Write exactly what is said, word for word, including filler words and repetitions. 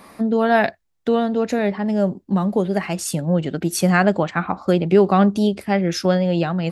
伦多那多伦多这儿它那个芒果做的还行，我觉得比其他的果茶好喝一点，比我刚刚第一开始说的那个杨梅